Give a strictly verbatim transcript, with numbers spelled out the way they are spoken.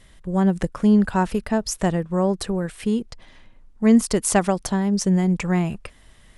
one of the clean coffee cups that had rolled to her feet, rinsed it several times, and then drank.